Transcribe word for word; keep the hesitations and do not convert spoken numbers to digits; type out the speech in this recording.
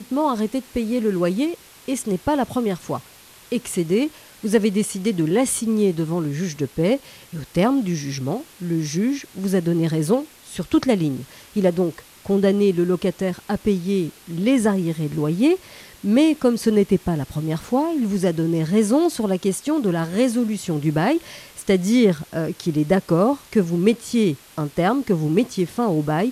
arrêté de payer le loyer et ce n'est pas la première fois. Excédé, vous avez décidé de l'assigner devant le juge de paix et au terme du jugement, le juge vous a donné raison sur toute la ligne. Il a donc condamné le locataire à payer les arriérés de loyer, mais comme ce n'était pas la première fois, il vous a donné raison sur la question de la résolution du bail, c'est-à-dire euh, qu'il est d'accord que vous mettiez un terme, que vous mettiez fin au bail